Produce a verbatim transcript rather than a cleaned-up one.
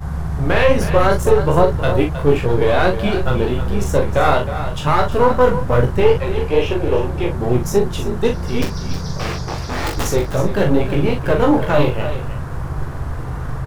मैं इस बात से बहुत अधिक खुश हो गया कि अमेरिकी सरकार छात्रों पर बढ़ते एजुकेशन लोन के बोझ से चिंतित थी, इसे कम करने के लिए कदम उठाए हैं।